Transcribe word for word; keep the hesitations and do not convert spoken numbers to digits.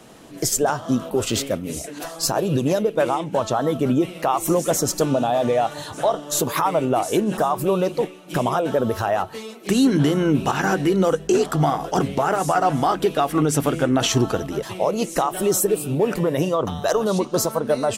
इस्लाह की कोशिश करनी है। सारी दुनिया में पैगाम पहुंचाने के लिए काफिलों का सिस्टम बनाया गया और सुभान अल्लाह इन काफिलों ने तो कमाल कर दिखाया। तीन दिन, बारह दिन और एक माह और बारह बारह माह के काफिलों ने सफर करना शुरू कर दिया। और ये काफिले सिर्फ मुल्क में नहीं और बैरून मुल्क में सफर करना